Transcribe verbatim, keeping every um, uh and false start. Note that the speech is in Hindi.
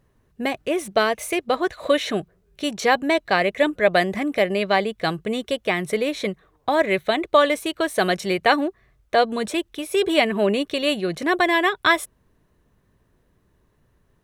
मैं इस बात से बहुत खुश हूँ कि जब मैं कार्यक्रम प्रबंधन करने वाली कंपनी के कैंसिलेशन और रिफंड पॉलिसी को समझ लेता हूँ, तब मुझे किसी भी अनहोनी के लिए योजना बनाना आसान